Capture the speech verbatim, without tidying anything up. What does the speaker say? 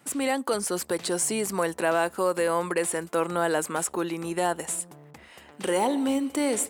miran con sospechosismo el trabajo de hombres en torno a las masculinidades. ¿Realmente está